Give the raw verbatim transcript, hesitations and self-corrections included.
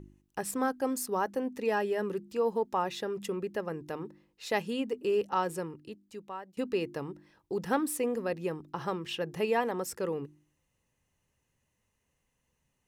अस्माकं स्वातन्त्र्याय मृत्योः पाशं चुम्बितवन्तं शहीद ए आज़म् इत्युपाध्युपेतं उधम् सिङ्ग् वर्यम् अहं श्रद्धया नमस्करोमि।